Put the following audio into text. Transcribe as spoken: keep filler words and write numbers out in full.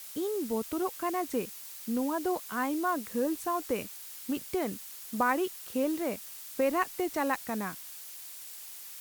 ᱤᱧ ᱵᱚᱛᱚᱨᱚᱜ ᱠᱟᱱᱟ ᱡᱮ ᱱᱚᱶᱟ ᱫᱚ ᱟᱭᱢᱟ ᱜᱷᱟᱹᱞ ᱥᱟᱶᱛᱮ ᱢᱤᱫᱴᱟᱝ ᱵᱟᱹᱲᱤᱡ ᱠᱷᱮᱞ ᱨᱮ ᱯᱷᱮᱨᱟᱜ ᱛᱮ ᱪᱟᱞᱟᱜ ᱠᱟᱱᱟ ᱾